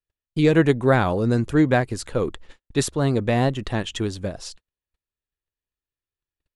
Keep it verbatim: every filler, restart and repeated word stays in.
He uttered a growl and then threw back his coat, displaying a badge attached to his vest.